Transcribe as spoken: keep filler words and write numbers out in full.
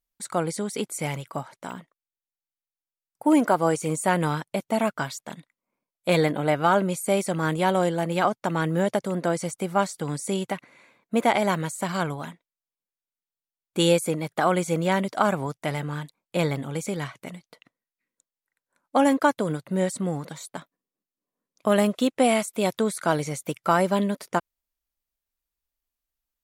uskollisuus itseäni kohtaan. Kuinka voisin sanoa, että rakastan, ellen ole valmis seisomaan jaloillani ja ottamaan myötätuntoisesti vastuun siitä, mitä elämässä haluan? Tiesin, että olisin jäänyt arvuuttelemaan, ellen olisi lähtenyt. Olen katunut myös muutosta. Olen kipeästi ja tuskallisesti kaivannut ta-